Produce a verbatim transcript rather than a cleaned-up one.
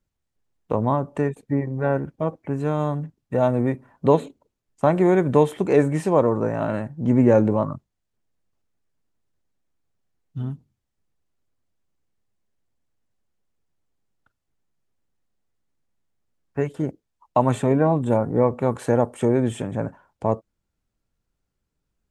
Domates, biber, patlıcan. Yani bir dost, sanki böyle bir dostluk ezgisi var orada yani gibi geldi bana. Hı. Peki ama şöyle olacak. Yok yok Serap, şöyle düşün. Yani